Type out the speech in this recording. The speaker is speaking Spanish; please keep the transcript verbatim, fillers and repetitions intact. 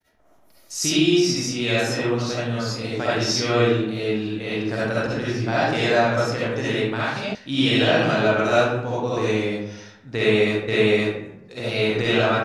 Sí, sí, sí, hace unos años eh, falleció el, el, el cantante principal, que era básicamente la imagen y el alma, la verdad, un poco de, de, de, eh, de la